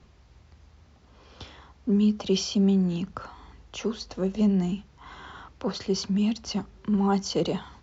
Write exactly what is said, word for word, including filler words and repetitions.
дмитрий семеник чувство вины после смерти матери